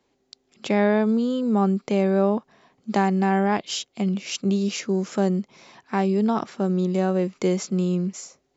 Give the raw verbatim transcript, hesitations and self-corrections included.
Jeremy Monteiro Danaraj and Lee Shu Fen are you not familiar with these names